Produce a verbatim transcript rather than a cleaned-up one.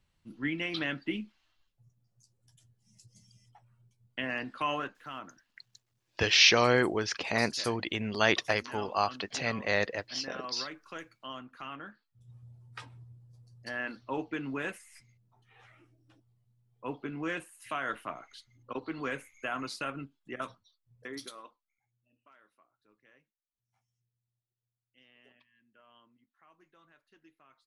rename empty, and call it Connor. The show was cancelled okay. in late April now, after ten now, aired episodes. And now right-click on Connor and open with, open with Firefox. Open with, down to seven, yep, there you go. And Firefox, okay? And um, you probably don't have Tiddlyfox